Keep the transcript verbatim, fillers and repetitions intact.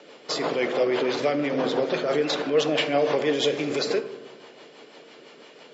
projektowej to jest dwa miliony złotych, a więc można śmiało powiedzieć, że inwestycja